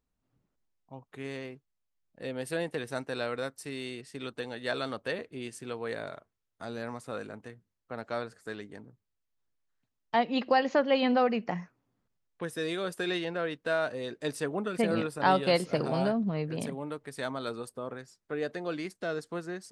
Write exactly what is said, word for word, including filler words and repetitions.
Ok. Eh, me suena interesante, la verdad sí, sí lo tengo, ya lo anoté y sí lo voy a, a leer más adelante, cuando acabe los que estoy leyendo. Ah, ¿y cuál estás leyendo ahorita? Pues te digo, estoy leyendo ahorita el, el segundo del Señor de Señor. los Ah, ok, el Anillos, segundo, ajá, muy el bien. segundo que se llama Las Dos Torres, pero ya tengo lista después de eso.